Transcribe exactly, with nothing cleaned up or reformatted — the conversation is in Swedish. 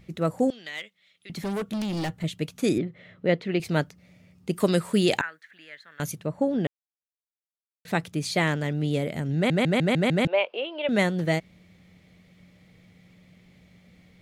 situationer utifrån vårt lilla perspektiv. Och jag tror liksom att det kommer ske allt fler sådana situationer. Faktiskt tjänar mer än med, med, med, med, med, med yngre män.